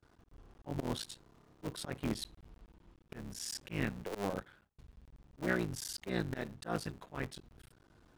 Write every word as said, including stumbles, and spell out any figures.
almost looks like he's been skinned or wearing skin that doesn't quite